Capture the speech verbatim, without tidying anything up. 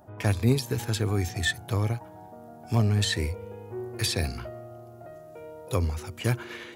Κανείς δεν θα σε βοηθήσει τώρα, μόνο εσύ, εσένα. Το μάθα πια